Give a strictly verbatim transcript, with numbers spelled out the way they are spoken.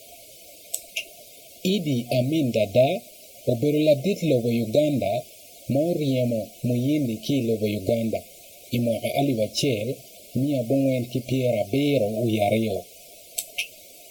Idi Amin Dada obedo ladit lobo Uganda ma oriemo muyindi ki lobo Uganda i mwaka alip acel mia abongwen ki pyera abiro wi aryo.